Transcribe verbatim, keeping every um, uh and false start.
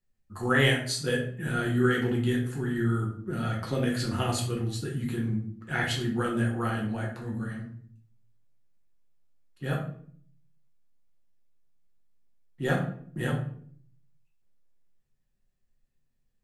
grants that uh, you're able to get for your uh, clinics and hospitals that you can actually run that Ryan White program. Yep. Yep. Yep.